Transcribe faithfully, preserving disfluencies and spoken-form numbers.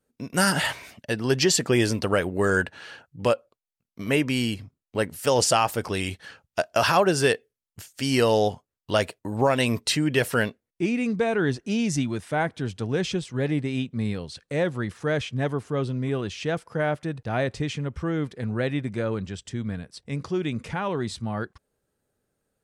not logistically isn't the right word, but maybe like philosophically, uh, how does it feel like running two different? Eating better is easy with Factor's delicious, ready-to-eat meals. Every fresh, never-frozen meal is chef-crafted, dietitian-approved, and ready to go in just two minutes, including Calorie Smart.